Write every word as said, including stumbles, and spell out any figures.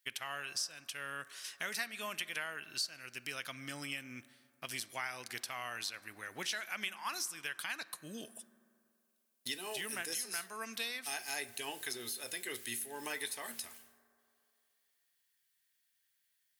Guitar Center. Every time you go into Guitar Center, there'd be like a million of these wild guitars everywhere, which are, I mean, honestly, they're kind of cool. You know, do you, rem- do you remember is, them, Dave? I, I don't, because it was. I think it was before my guitar time.